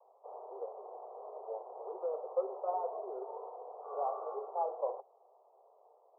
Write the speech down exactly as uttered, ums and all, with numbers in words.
We've been for thirty-five years without any type of